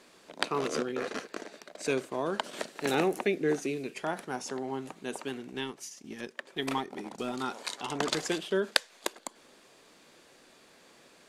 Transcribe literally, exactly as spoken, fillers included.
comments around so far. And I don't think there's even a Trackmaster one that's been announced yet. There might be, but I'm not one hundred percent sure.